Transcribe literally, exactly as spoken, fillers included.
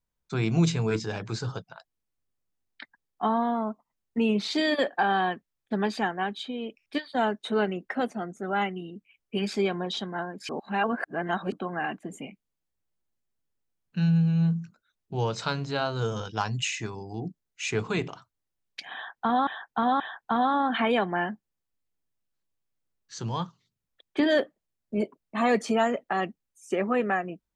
所以目前为止还不是很难。哦，你是呃怎么想到去？就是说，除了你课程之外，你平时有没有什么喜欢和呢活动啊这些？嗯，我参加了篮球学会吧。哦哦哦，还有吗？什么啊？就是你还有其他呃协会吗？你